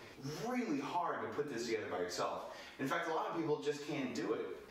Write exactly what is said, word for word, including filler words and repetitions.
really hard to put this together by yourself. In fact, a lot of people just can't do it.